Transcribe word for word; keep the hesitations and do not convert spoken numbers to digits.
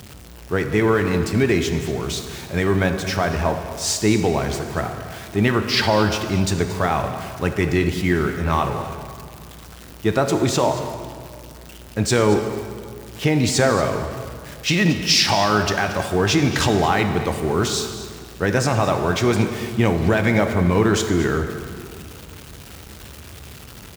right? They were an intimidation force, and they were meant to try to help stabilize the crowd. They never charged into the crowd like they did here in Ottawa. Yet that's what we saw. And so, Candy Cerro, she didn't charge at the horse, she didn't collide with the horse, right? That's not how that works. She wasn't, you know, revving up her motor scooter.